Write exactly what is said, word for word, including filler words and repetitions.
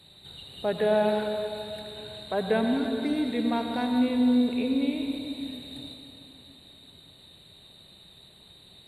pada pada mati dimakanin ini.